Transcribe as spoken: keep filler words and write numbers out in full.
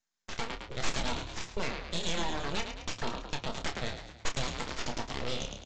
ですけど、まあ、今のね、こう、やっぱ深くやった人とかに、